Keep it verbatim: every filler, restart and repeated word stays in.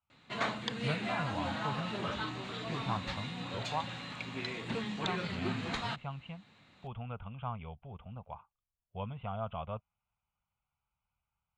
人慢往后跟过去，就像藤和瓜，根瓜只能与藤相牵，不同的藤上有不同的瓜。我们想要找到